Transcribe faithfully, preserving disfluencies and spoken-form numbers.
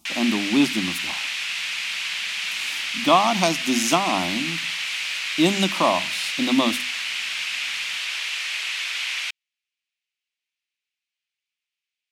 and the wisdom of God. God has designed in the cross, in the most